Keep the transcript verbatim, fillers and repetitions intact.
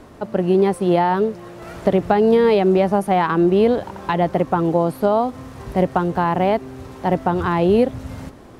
Perginya siang, teripangnya yang biasa saya ambil ada teripang goso, teripang karet, teripang air,